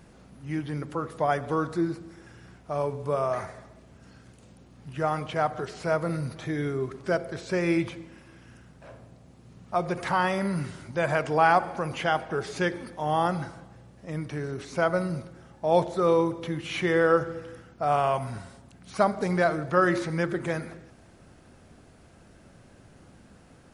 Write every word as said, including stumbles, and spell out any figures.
using the first five verses of uh, John chapter seven to set the stage of the time that had lapsed from chapter six on into seven. Also to share um, something that was very significant